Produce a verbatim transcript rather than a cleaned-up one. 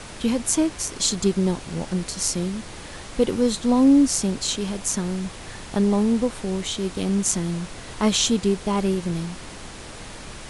She had said she did not want to sing, but it was long since she had sung, and long before she again sang, as she did that evening.